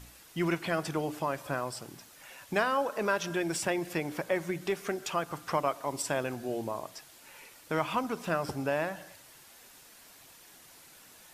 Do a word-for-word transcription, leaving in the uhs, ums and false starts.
you would have counted all five thousand. Now imagine doing the same thing for every different type of product on sale in Walmart. There are one hundred thousand there,